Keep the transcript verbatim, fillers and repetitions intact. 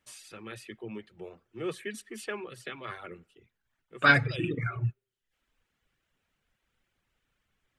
Nossa, mas ficou muito bom. Meus filhos que se, am se amarraram aqui. Eu fiz ah, que legal.